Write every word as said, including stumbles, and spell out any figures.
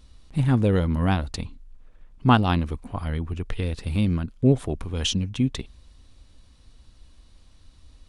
They have their own morality. My line of inquiry would appear to him an awful perversion of duty.